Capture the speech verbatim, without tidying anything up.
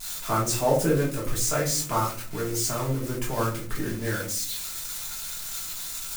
Hans halted at the precise spot where the sound of the torrent appeared nearest.